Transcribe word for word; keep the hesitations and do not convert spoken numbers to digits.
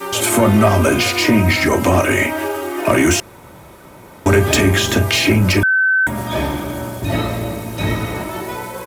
For knowledge changed your body. Are you what it takes to change it?